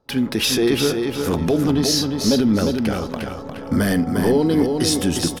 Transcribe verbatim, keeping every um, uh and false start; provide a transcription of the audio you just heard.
vierentwintig zeven verbonden is met een meldkamer. Mijn woning is dus de